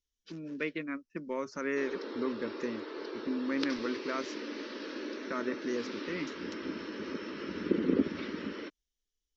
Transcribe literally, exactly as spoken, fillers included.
मुंबई के नाम से बहुत सारे लोग डरते हैं, क्योंकि मुंबई में वर्ल्ड क्लास सारे प्लेयर्स होते हैं।